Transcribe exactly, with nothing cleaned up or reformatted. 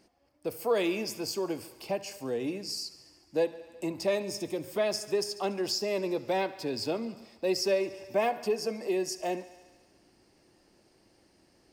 The phrase, the sort of catchphrase that intends to confess this understanding of baptism, they say baptism is an